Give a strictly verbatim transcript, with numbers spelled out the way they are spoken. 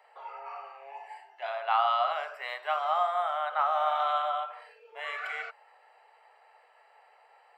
जला से जाना मैं